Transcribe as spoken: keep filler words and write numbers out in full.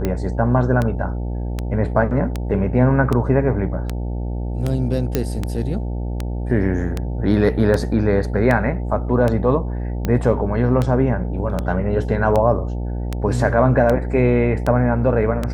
días y están más de la mitad en España, te metían una crujida que flipas. No inventes, ¿en serio? Sí, sí, sí. Y, le, y, les, y les pedían, ¿eh? Facturas y todo. De hecho, como ellos lo sabían, y bueno, también ellos tienen abogados, pues sacaban cada vez que estaban en Andorra, iban a